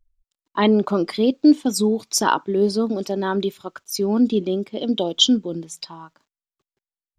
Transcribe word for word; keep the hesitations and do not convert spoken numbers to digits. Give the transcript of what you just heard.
Einen konkreten Versuch zur Ablösung unternahm die Fraktion Die Linke im Deutschen Bundestag.